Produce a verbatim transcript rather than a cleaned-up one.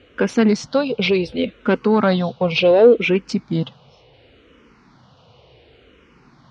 касались той жизни, которою он желал жить теперь.